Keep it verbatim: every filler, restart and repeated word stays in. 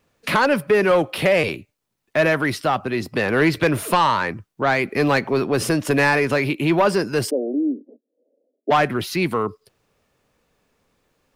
kind of been okay at every stop that he's been, or he's been fine, right? And like with, with Cincinnati, it's like he, he wasn't this elite wide receiver.